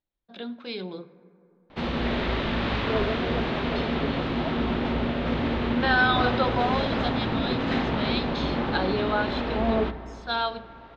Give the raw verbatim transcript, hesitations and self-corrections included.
Tranquilo. Tem alguém mais à frente além do teu pai? Não, eu tô longe da minha mãe, infelizmente. Aí eu acho que eu vou Ah, almoçar